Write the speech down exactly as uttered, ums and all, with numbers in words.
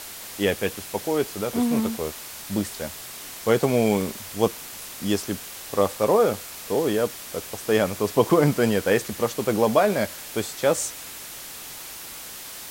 и опять успокоиться, да, то есть, угу. ну, такое быстрое. Поэтому вот если про второе, то я так постоянно то спокоен, то нет. А если про что-то глобальное, то сейчас